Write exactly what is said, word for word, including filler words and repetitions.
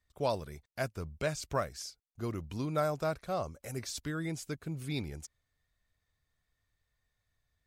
Quality at the best price. Go to Blue Nile dot com and experience the convenience.